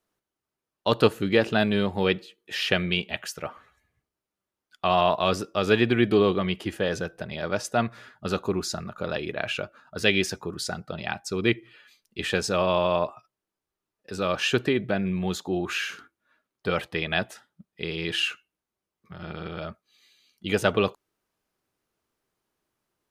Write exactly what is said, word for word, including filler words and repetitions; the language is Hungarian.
Attól függetlenül, hogy semmi extra. A, az, az egyedüli dolog, ami kifejezetten élveztem, az a Coruscantnak a leírása. Az egész a Coruscanton játszódik, és ez a, ez a sötétben mozgós történet, és uh, igazából a